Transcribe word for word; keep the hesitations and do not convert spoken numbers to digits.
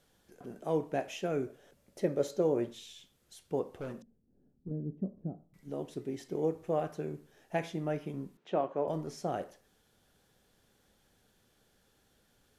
An old batch show, timber storage spot point, where the chopped up logs will be stored prior to actually making charcoal on the site.